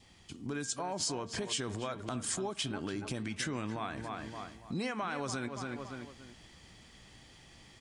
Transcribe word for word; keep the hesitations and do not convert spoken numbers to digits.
but it's also a picture of what, unfortunately, can be true in life. Nehemiah was an